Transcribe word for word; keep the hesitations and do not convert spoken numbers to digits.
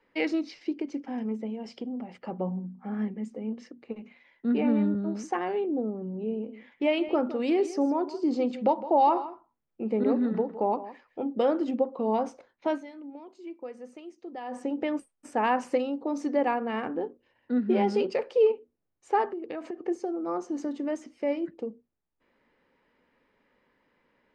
E a gente fica tipo: "Ai, mas aí eu acho que não vai ficar bom. Ai, mas daí não sei o quê". E aí não Uhum. sai, mano. E e aí enquanto isso, um monte de gente bocó, entendeu? Uhum. Bocó, um bando de bocós fazendo um monte de coisa sem estudar, sem pensar, sem considerar nada, e a Uhum. gente aqui, sabe? Eu fico pensando: "Nossa, se eu tivesse feito".